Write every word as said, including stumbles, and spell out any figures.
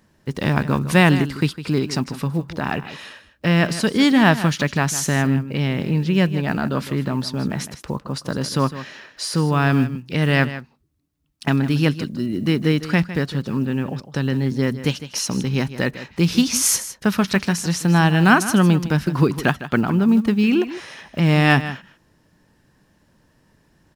ett öga och väldigt skicklig liksom, på att få ihop det här. Eh, så i det här första klass eh, inredningarna då, för de som är mest påkostade, så, så eh, är det Ja, men det är helt det, det är ett skepp, jag tror att om det nu är åtta eller nio däck som det heter. Det är hiss för första klassresenärerna så de inte behöver gå i trapporna om de inte vill. Eh,